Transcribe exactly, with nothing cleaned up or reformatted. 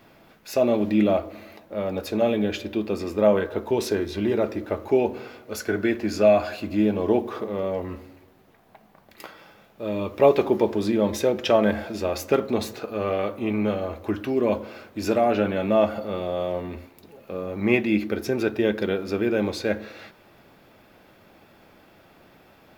vsa navodila Nacionalnega inštituta za zdravje, kako se izolirati, kako skrbeti za higieno rok. Prav tako pa pozivam vse občane za strpnost in kulturo izražanja na medijih, predvsem zato, ker zavedajmo se,